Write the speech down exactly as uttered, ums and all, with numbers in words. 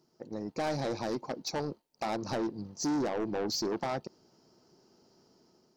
離街係喺葵涌，但係唔知有冇小巴嘅